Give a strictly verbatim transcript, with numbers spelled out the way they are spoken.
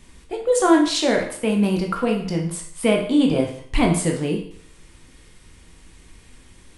It was on shirts they made acquaintance, said Edith pensively.